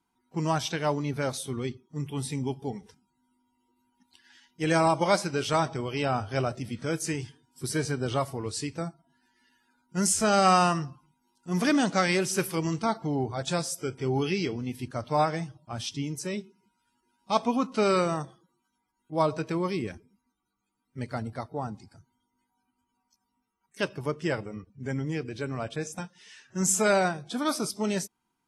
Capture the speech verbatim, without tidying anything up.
cunoașterea Universului într-un singur punct. El elaborase deja teoria relativității, fusese deja folosită, însă în vremea în care el se frământa cu această teorie unificatoare a științei, a apărut uh, o altă teorie, mecanica cuantică. Cred că vă pierd în denumiri de genul acesta, însă ce vreau să spun este